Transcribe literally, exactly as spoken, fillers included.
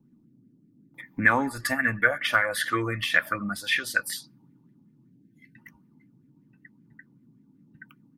Knowles attended Berkshire School in Sheffield, Massachusetts.